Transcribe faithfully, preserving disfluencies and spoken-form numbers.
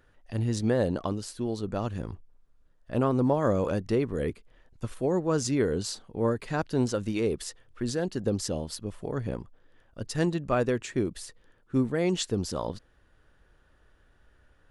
and his men on the stools about him. And on the morrow at daybreak, the four wazirs, or captains of the apes, presented themselves before him, attended by their troops, who ranged themselves